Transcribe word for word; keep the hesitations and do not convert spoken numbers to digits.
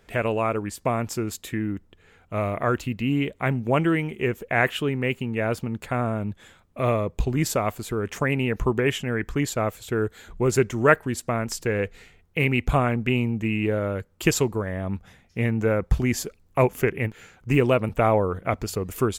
had a lot of responses to uh, R T D. I'm wondering if actually making Yasmin Khan a police officer, a trainee, a probationary police officer, was a direct response to Amy Pond being the uh, kissogram in the police outfit in the eleventh hour episode, the first